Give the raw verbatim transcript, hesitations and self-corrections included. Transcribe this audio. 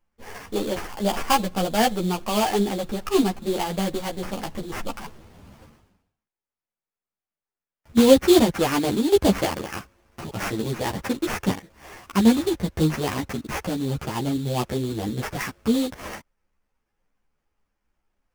لأصحاب الطلبات ضمن القوائم التي قامت بإعدادها بسرعة مسبقة. بوتيرة عمل متسارعة توصل وزارة الإسكان عملية التوزيعات الإسكانية على المواطنين المستحقين